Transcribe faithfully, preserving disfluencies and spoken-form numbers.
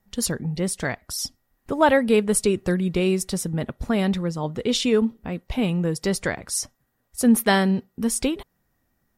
to certain districts. The letter gave the state thirty days to submit a plan to resolve the issue by paying those districts. Since then, the state